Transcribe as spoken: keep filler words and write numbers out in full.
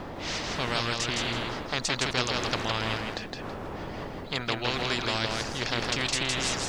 morality, and to develop the mind. In the worldly life, you have duties,